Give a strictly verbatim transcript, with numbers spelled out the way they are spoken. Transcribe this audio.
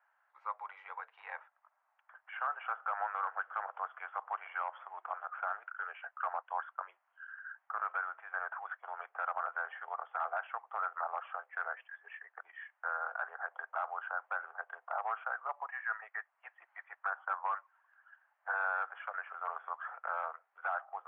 Zaporizsja vagy Kijev? Sajnos azt kell mondanom, hogy Kramatorszk és Zaporizsja abszolút annak számít, különösen Kramatorszk, ami körülbelül tizenöt-húsz kilométerre van az első orosz állásoktól, ez már lassan csöves tüzérséggel is elérhető távolság, belülhető távolság. Zaporizsja még egy pici-pici messzebb van, de sajnos az oroszok zárkóznak